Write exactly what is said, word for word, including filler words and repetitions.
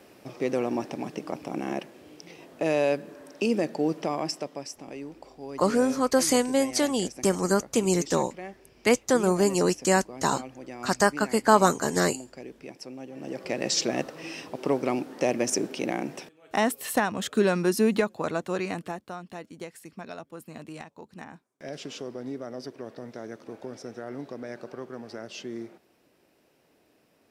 Például a matematika tanár. évek óta azt tapasztaljuk, hogyごふんほど洗面所に行って戻ってみると、ベッドの上に置いてあった肩掛けカバンがない。Ezt számos különböző gyakorlatorientált tantárgy igyekszik megalapozni a diákoknál. Elsősorban nyilván azokról a tantárgyakról koncentrálunk, amelyek a programozási